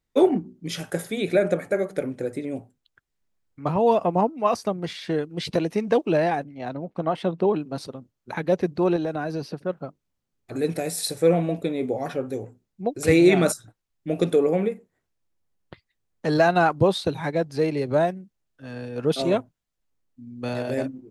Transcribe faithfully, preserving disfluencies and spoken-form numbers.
يوم مش هتكفيك، لا انت محتاج اكتر من ثلاثين يوم. ما هو ما هم اصلا مش مش ثلاثين دولة يعني يعني ممكن عشر دول مثلا، الحاجات الدول اللي انا عايز اسافرها. اللي انت عايز تسافرهم ممكن يبقوا عشر دول. زي ممكن ايه يعني. مثلا؟ ممكن تقولهم لي؟ اللي انا بص الحاجات زي اليابان، آه، روسيا، اه. ب- يابان.